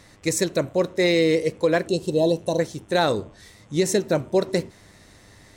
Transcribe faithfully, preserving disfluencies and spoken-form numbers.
que es el transporte escolar que en general está registrado, y es el transporte